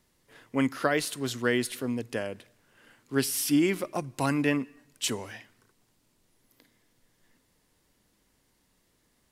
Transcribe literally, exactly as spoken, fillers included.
when Christ was raised from the dead, receive abundant joy.